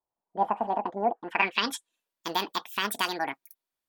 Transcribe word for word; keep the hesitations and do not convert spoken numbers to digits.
Their success later continued in southern France and then at France-Italian border.